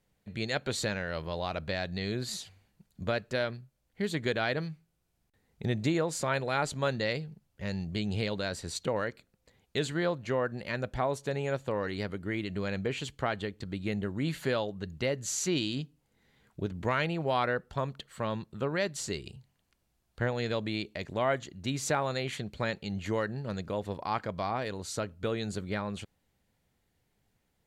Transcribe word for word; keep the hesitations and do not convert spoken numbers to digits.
It'd be an epicenter of a lot of bad news. But um, here's a good item. In a deal signed last Monday and being hailed as historic, Israel, Jordan, and the Palestinian Authority have agreed into an ambitious project to begin to refill the Dead Sea with briny water pumped from the Red Sea. Apparently, there'll be a large desalination plant in Jordan on the Gulf of Aqaba. It'll suck billions of gallons.